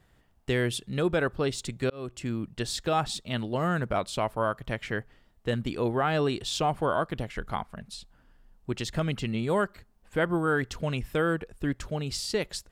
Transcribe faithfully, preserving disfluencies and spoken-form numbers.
There's no better place to go to discuss and learn about software architecture than the O'Reilly Software Architecture Conference, which is coming to New York February twenty-third through twenty-sixth